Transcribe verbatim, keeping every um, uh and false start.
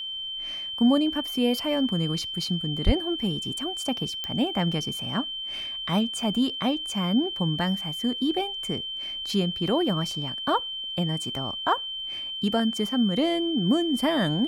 굿모닝 팝스에 사연 보내고 싶으신 분들은 홈페이지 청취자 게시판에 남겨주세요. 알차디 알찬 본방사수 이벤트 지엠피로 영어 실력 업, 에너지도 업. 이번 주 선물은 문상